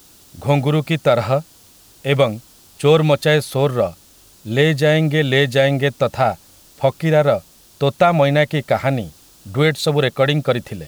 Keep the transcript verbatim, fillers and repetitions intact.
ଘୁଙ୍ଗୁରୁ କି ତରହ ଏବଂ ଚୋର୍ ମଚାଏ ଶୋର୍‌ର ଲେ ଜାଏଙ୍ଗେ ଲେ ଜାଏଙ୍ଗେ ତଥା ଫକିରାର ତୋତା ମୈନା କି କାହାନୀ ଡୁଏଟ୍ ସବୁ ରେକର୍ଡିଂ କରିଥିଲେ ।